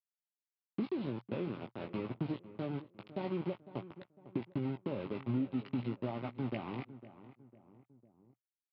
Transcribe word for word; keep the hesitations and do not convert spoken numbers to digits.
This isn't very nice idea because it's um, Daddy's laptop. It's the third of moving pieces right up and down.